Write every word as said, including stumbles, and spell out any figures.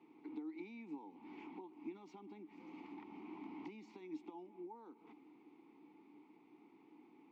They're evil. Well, you know something? These things don't work.